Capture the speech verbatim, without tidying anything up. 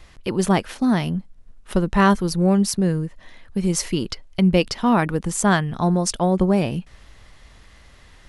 It was like flying, for the path was worn smooth with his feet and baked hard with the sun almost all the way.